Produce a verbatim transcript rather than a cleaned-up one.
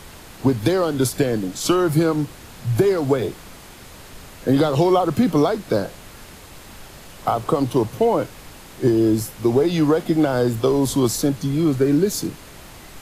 with their understanding, serve him their way. And you got a whole lot of people like that. I've come to a point is the way you recognize those who are sent to you is they listen.